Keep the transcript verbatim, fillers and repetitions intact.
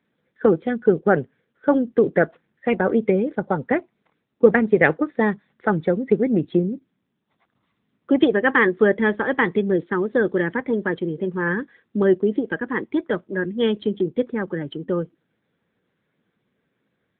khẩu trang khử khuẩn, không tụ tập, khai báo y tế và khoảng cách của Ban Chỉ đạo Quốc gia phòng chống dịch covid mười chín. Quý vị và các bạn vừa theo dõi bản tin mười sáu giờ của Đài Phát thanh và Truyền hình Thanh Hóa. Mời quý vị và các bạn tiếp tục đón nghe chương trình tiếp theo của đài chúng tôi.